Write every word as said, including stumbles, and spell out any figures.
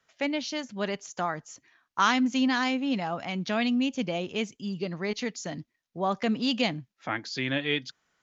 finishes what it starts. I'm Zena Iovino, and joining me today is Egan Richardson. Welcome, Egan. Thanks, Zena. It's